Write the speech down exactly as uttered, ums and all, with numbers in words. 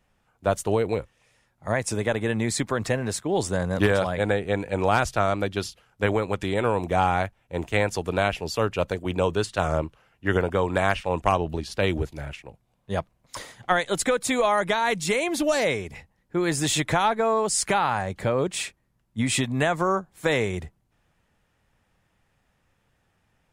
that's the way it went. All right, so they got to get a new superintendent of schools then, it yeah, looks like. and, they, and and last time they just they went with the interim guy and canceled the national search. I think we know this time you're going to go national and probably stay with national. Yep. All right, let's go to our guy, James Wade, who is the Chicago Sky coach. You should never fade.